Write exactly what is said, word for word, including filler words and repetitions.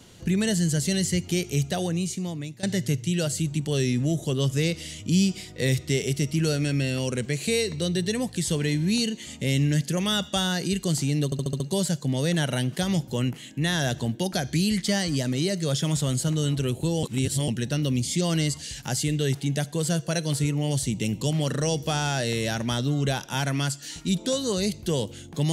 Primeras sensaciones es que está buenísimo, me encanta este estilo así tipo de dibujo dos D y este, este estilo de MMORPG donde tenemos que sobrevivir en nuestro mapa, ir consiguiendo cosas. Como ven, arrancamos con nada, con poca pilcha, y a medida que vayamos avanzando dentro del juego completando misiones, haciendo distintas cosas para conseguir nuevos ítems como ropa, eh, armadura, armas, y todo esto como